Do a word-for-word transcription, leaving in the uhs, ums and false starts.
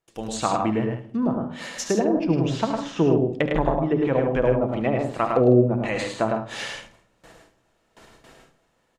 responsabile, ma se lancio un sasso è probabile che romperò una finestra o una testa.